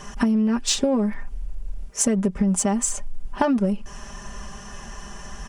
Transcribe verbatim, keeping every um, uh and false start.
I am not sure, said the princess, humbly.